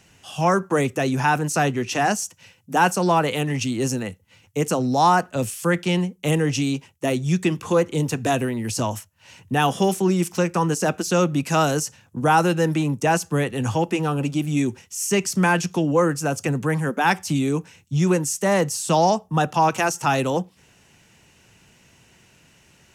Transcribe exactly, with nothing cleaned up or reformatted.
heartbreak that you have inside your chest, that's a lot of energy, isn't it? It's a lot of freaking energy that you can put into bettering yourself. Now, hopefully you've clicked on this episode because rather than being desperate and hoping I'm going to give you six magical words that's going to bring her back to you, you instead saw my podcast title